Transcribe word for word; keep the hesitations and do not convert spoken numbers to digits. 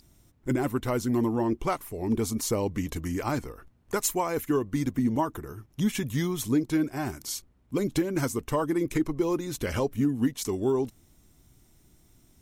And advertising on the wrong platform doesn't sell B two B either. That's why if you're a B two B marketer, you should use LinkedIn Ads. LinkedIn has the targeting capabilities to help you reach the world.